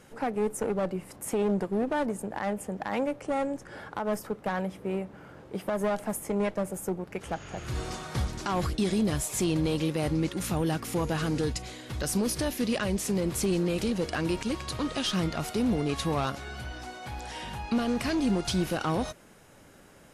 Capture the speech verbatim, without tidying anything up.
Geht so über die Zehen drüber, die sind einzeln eingeklemmt, aber es tut gar nicht weh. Ich war sehr fasziniert, dass es so gut geklappt hat. Auch Irinas Zehennägel werden mit U V-Lack vorbehandelt. Das Muster für die einzelnen Zehennägel wird angeklickt und erscheint auf dem Monitor. Man kann die Motive auch